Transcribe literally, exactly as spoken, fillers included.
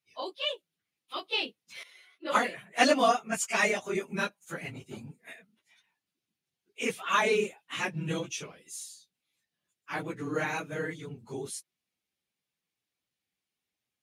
Okey, okey. Or Noted. alam mo, mas kaya ko yung not for anything. If I had no choice, I would rather yung ghost